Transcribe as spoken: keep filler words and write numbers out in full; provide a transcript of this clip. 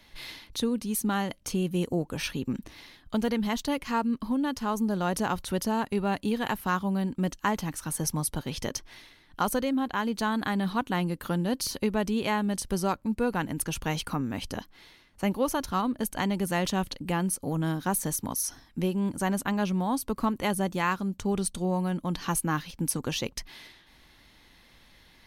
Chu diesmal T W O geschrieben. Unter dem Hashtag haben hunderttausende Leute auf Twitter über ihre Erfahrungen mit Alltagsrassismus berichtet. Außerdem hat Alican eine Hotline gegründet, über die er mit besorgten Bürgern ins Gespräch kommen möchte. Sein großer Traum ist eine Gesellschaft ganz ohne Rassismus. Wegen seines Engagements bekommt er seit Jahren Todesdrohungen und Hassnachrichten zugeschickt.